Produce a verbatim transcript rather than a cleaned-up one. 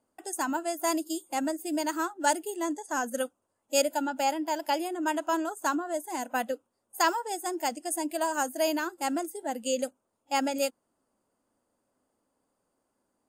అటు సమావేశానికి ఎమ్మెల్సీ మినహా వర్గీయులంతా హాజరు. ఎరుకమ్మ పేరంటాల కళ్యాణ మండపంలో సమావేశం ఏర్పాటు. సమావేశానికి అధిక సంఖ్యలో హాజరైన ఎమ్మెల్సీ వర్గీయులు. ఎమ్మెల్యే